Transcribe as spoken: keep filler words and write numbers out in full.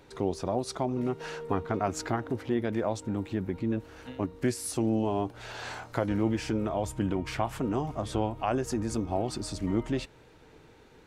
groß rauskommen. Man kann als Krankenpfleger die Ausbildung hier beginnen und bis zur äh, kardiologischen Ausbildung schaffen. Ne? Also alles in diesem Haus ist es möglich.